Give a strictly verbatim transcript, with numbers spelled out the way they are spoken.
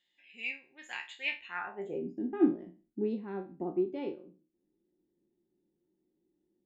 who was actually a part of the Jameson family. We have Bobby Dale.